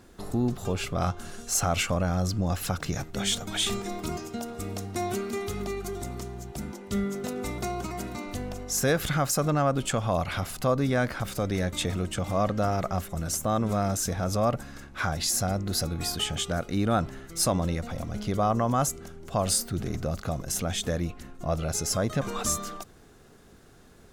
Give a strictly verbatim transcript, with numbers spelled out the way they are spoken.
خوب، خوش و سرشار از موفقیت داشته باشید. صفر هفتصد و نود و چهار هفتاد و یک هفتاد و یک چهل و چهار در افغانستان و سه هزار و هشتصد دویست و بیست و شش در ایران سامانه پیامکی برنامه است. پارس تودی دات کام اسلش دری آدرس سایت ماست.